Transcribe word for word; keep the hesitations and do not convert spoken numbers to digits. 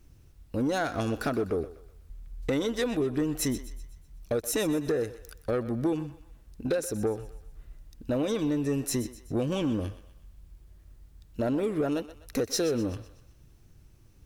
Onya ahomka dodo. Enyinje mbodo nti otieme de orbubom desebo. Na wonyim nende nti wohun no. Na no wura no kechire no.